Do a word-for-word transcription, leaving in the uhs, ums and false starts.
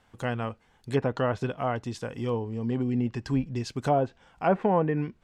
kind of get across to the artist that, yo, you know, maybe we need to tweak this. Because I found in